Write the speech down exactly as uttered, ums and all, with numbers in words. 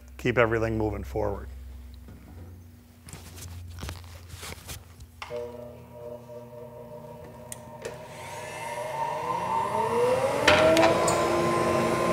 keep everything moving forward.